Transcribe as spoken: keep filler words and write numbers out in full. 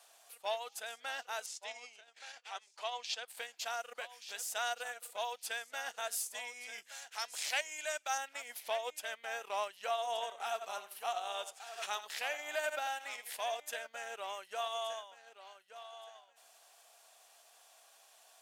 فاطمه هستی، هم کاشف کرب پسر فاطمه هستی، هم خیل بنی فاطمه را یار ابوالفضل، هم خیل بنی فاطمه را یار